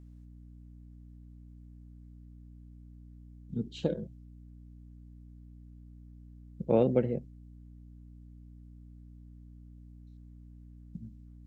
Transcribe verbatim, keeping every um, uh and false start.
अच्छा। बहुत बढ़िया।